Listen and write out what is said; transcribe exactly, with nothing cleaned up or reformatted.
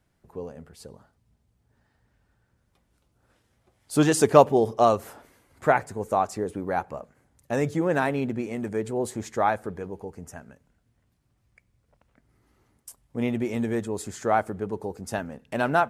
Aquila and Priscilla. So just a couple of practical thoughts here as we wrap up. I think you and I need to be individuals who strive for biblical contentment. We need to be individuals who strive for biblical contentment. And I'm not